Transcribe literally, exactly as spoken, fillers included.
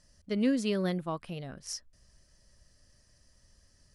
The New Zealand volcanoes.